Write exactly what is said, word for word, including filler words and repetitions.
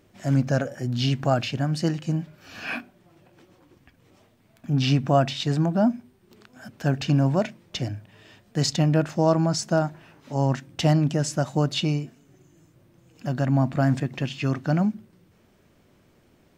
امیتر جی پارٹ شیرم سلکن G part is moga thirteen over ten. The standard form asta or ten के asta खोची अगर माँ prime factor जोड़ कनम